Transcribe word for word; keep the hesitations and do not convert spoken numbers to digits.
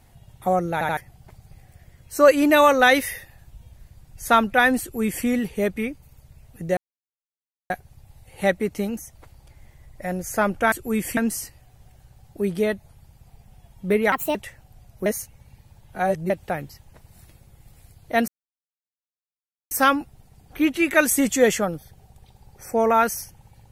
our life. So in our life, sometimes we feel happy with the happy things, and sometimes we feel we get very upset with uh, at times, and some critical situations follow us